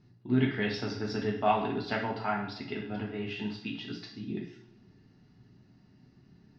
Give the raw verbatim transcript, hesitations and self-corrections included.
Ludacris has visited Baulu several times to give motivation speeches to the youth.